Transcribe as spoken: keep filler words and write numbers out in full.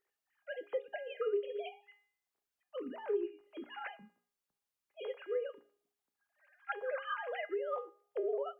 But it's just funny how we connect. Oh, value and time. It's real. Under a highlight reel. Oh.